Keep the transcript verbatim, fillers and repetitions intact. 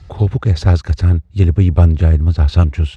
خوفُک احساس گژھان ییلہِ بہٕ بند جاین منز آسان چھُس ۔